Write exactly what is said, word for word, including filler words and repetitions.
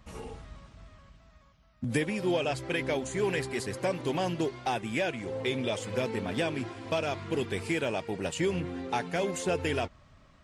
Debido a las precauciones que se están tomando a diario en la ciudad de Miami para proteger a la población a causa de la